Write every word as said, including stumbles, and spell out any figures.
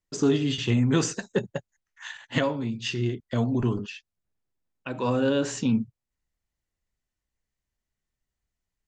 Pessoas de gêmeos, realmente é um grude. Agora, sim,